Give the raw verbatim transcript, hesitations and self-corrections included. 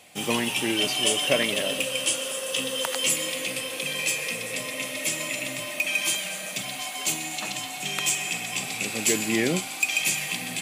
I'm going through this little cutting head. There's a good view.